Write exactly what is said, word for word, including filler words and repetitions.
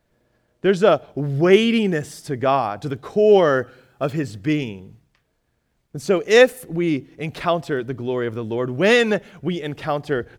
There's a weightiness to God, to the core of His being. And so if we encounter the glory of the Lord, when we encounter